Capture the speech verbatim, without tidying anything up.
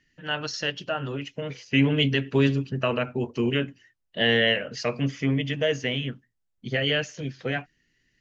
terminava sete da noite com um filme depois do Quintal da Cultura, é, só com um filme de desenho. E aí, assim, foi a